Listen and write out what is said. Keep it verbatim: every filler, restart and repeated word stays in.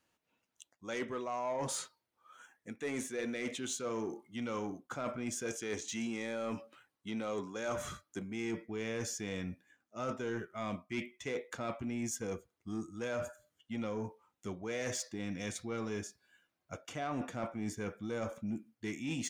labor laws, and things of that nature. So, you know, companies such as G M, you know, left the Midwest, and other um, big tech companies have left, you know, the West, and as well as accounting companies have left the East.